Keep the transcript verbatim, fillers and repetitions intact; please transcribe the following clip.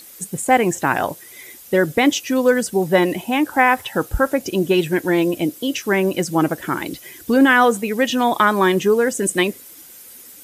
is the setting style. Their bench jewelers will then handcraft her perfect engagement ring, and each ring is one of a kind. Blue Nile is the original online jeweler since nineteen